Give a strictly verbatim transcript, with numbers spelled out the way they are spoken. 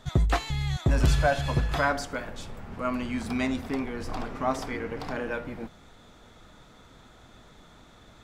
There's a scratch called a crab scratch, where I'm going to use many fingers on the crossfader to cut it up even